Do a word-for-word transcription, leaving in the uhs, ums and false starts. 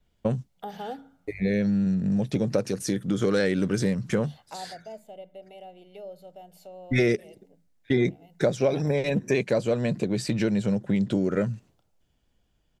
no? Ah. Ehm, molti contatti al Cirque du Soleil, per esempio, Ah, vabbè, sarebbe meraviglioso, penso che, che, che veramente. casualmente, casualmente questi giorni sono qui in tour.